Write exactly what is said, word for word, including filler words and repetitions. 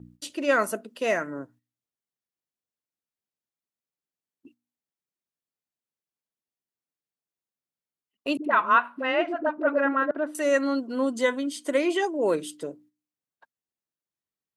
de criança pequena? Então, a festa está programada para ser no, no dia vinte e três de agosto.